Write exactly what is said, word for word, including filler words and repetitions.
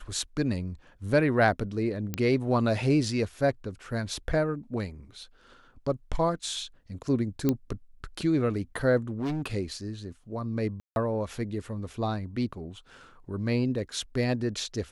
was spinning very rapidly and gave one a hazy effect of transparent wings. But parts, including two peculiarly curved wing cases, if one may borrow a figure from the flying beetles, remained expanded stiffly.